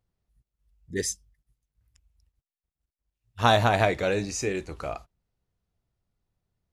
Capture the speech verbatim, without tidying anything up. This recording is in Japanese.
です。はいはいはい、ガレージセールとか。